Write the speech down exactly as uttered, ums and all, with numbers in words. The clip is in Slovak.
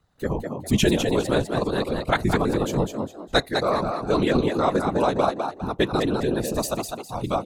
cvičenia, povedzme, alebo nejaké praktizovanie, tak veľmi jednoduchá vec bola iba na pätnásť minút sa zastaviť iba